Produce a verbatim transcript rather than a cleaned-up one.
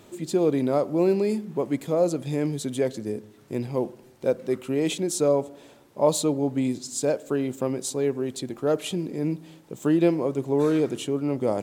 futility not willingly, but because of him who subjected it, in hope that the creation itself also will be set free from its slavery to the corruption in the freedom of the glory of the children of God.